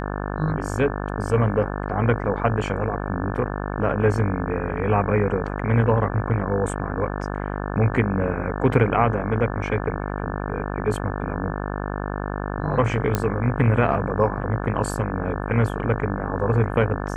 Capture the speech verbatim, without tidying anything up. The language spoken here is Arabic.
بالذات في الزمن ده انت عندك لو حد شغال على الكمبيوتر، لا لازم يلعب اي رياضه، كمان ظهرك ممكن يقوص مع الوقت. ممكن آه، كتر القعده يعمل لك مشاكل في في جسمك في العموم. ما اعرفش ايه بالظبط، ممكن نرقع بظهر، ممكن اصلا آه، في ناس تقول لك ان عضلات الفخذ